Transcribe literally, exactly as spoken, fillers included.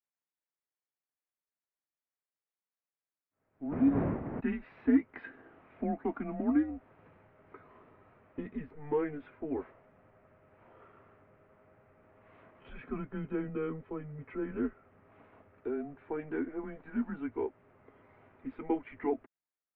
Day six, four o'clock in the morning. It is minus four. Just gotta go down now and find my trailer and find out how many delivers I got. It's a multi-drop.